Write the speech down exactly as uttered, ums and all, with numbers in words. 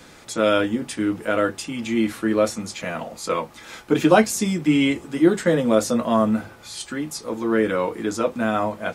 Uh, YouTube at our T G Free Lessons channel. So, but if you'd like to see the the ear training lesson on Streets of Laredo, it is up now at